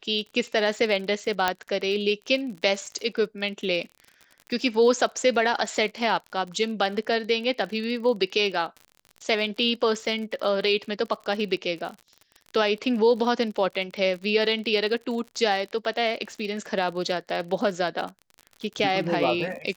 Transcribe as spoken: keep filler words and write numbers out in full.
कि किस तरह से वेंडर से बात करें, लेकिन बेस्ट इक्विपमेंट ले, क्योंकि वो सबसे बड़ा असेट है आपका। आप जिम बंद कर देंगे तभी भी वो बिकेगा, सेवेंटी परसेंट रेट में तो पक्का ही बिकेगा। तो आई थिंक वो बहुत इंपॉर्टेंट है। वियर एंड टीयर अगर टूट जाए तो पता है एक्सपीरियंस खराब हो जाता है बहुत ज्यादा कि क्या है भाई।